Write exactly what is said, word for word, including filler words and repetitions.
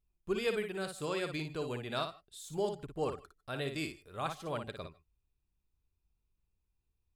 పులియబెట్టిన soya బీన్తో వండిన smoked pork అనేది రాష్ట్ర వంటకం.